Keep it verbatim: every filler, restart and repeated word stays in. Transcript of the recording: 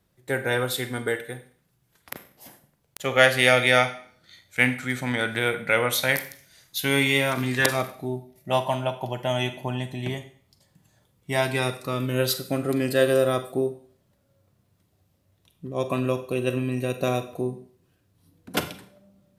इधर driver seat में बैठ के। सो गाइस ये आ गया front view from your driver side. सो ये मिल जाएगा आपको लॉक अनलॉक का बटन ये खोलने के लिए। ये आ गया आपका मिरर्स का कंट्रोल मिल जाएगा इधर आपको, लॉक अनलॉक का इधर मिल जाता है आपको।